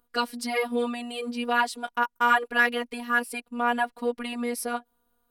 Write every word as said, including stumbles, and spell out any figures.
कफ जै होमिनिन जीवाश्म आ आन प्रागैतिहासिक मानव खोपड़ी मे सँ